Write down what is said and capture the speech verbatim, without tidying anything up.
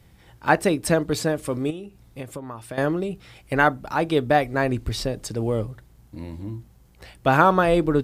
I take ten percent for me and for my family, and I I give back ninety percent to the world. Mm-hmm. But how am I able to